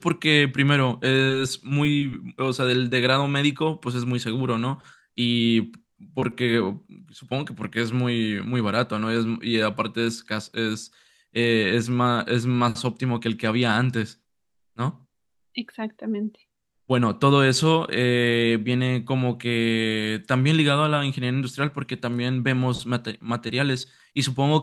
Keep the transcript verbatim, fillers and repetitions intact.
Porque primero es muy, o sea, del de grado médico, pues es muy seguro, ¿no? Y porque, supongo que porque es muy, muy barato, ¿no? Es, y aparte es, cas- es, eh, es más, es más óptimo que el que había antes, ¿no? Exactamente. Bueno, todo eso eh, viene como que también ligado a la ingeniería industrial porque también vemos mate- materiales y supongo